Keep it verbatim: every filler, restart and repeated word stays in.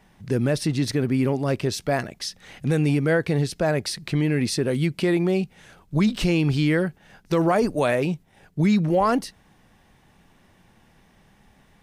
The message is going to be, you don't like Hispanics. And then the American Hispanics community said, are you kidding me? We came here the right way. We want